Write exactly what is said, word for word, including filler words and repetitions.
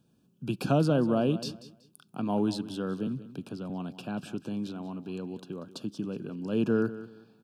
Because I write, I'm always observing because I want to capture things and I want to be able to articulate them later.